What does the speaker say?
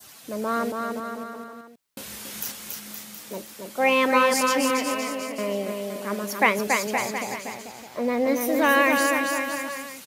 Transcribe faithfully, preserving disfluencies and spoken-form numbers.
my mom, my, mom, my, my grandma's tree, my grandma's friends, friends, friends, and then this is ours.